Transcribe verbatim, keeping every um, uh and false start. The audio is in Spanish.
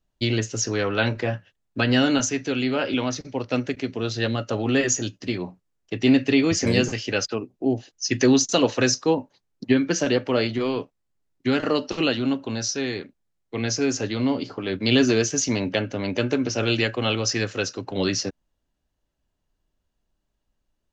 y esta cebolla blanca, bañado en aceite de oliva y lo más importante que por eso se llama tabule es el trigo, que tiene trigo y semillas Ok. de girasol. Uf, si te gusta lo fresco, yo empezaría por ahí. Yo, yo he roto el ayuno con ese, con ese desayuno, híjole, miles de veces y me encanta, me encanta empezar el día con algo así de fresco, como dice.